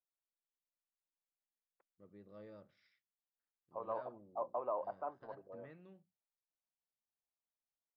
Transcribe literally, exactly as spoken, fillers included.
ما بيتغيرش. او لو او, ولو أو لو قسمته ما أخدت بيتغيرش. منه